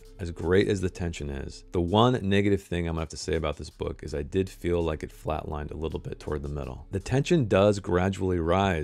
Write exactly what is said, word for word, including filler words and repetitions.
as great as the tension is, the one negative thing I'm gonna have to say about this book is I did feel like it flatlined a little bit toward the middle. The tension does gradually rise